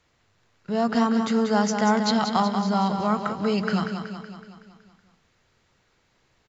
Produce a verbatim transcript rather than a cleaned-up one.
Welcome to the start of the work week.